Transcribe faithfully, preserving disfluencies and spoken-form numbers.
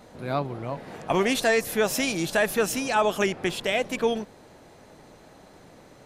Jawohl, ja. Aber wie ist das jetzt für Sie? Ist das für Sie auch ein bisschen Bestätigung,